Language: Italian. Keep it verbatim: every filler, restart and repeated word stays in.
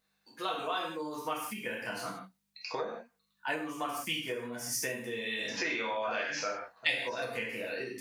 Claudio, hai uno smart speaker a casa? Come? Hai uno smart speaker, un assistente? Sì, ho Alexa. Ecco, ok,